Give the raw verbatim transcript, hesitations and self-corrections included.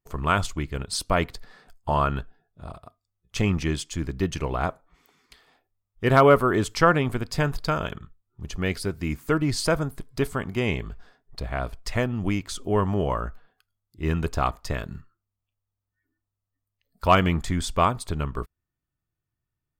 from last week, and it spiked on uh, changes to the digital app. It, however, is charting for the tenth time, which makes it the thirty-seventh different game to have ten weeks or more in the top ten. Climbing two spots to number